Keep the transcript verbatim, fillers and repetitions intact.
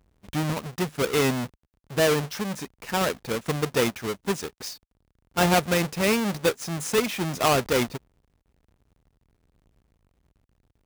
do not differ in their intrinsic character from the data of physics. I have maintained that sensations are data